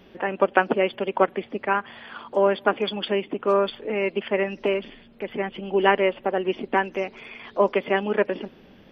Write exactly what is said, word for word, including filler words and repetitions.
importancia histórico-artística o espacios museísticos eh, diferentes que sean singulares para el visitante o que sean muy representativos